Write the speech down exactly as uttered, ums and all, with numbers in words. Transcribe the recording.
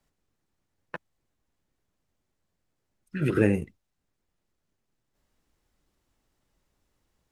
C'est vrai.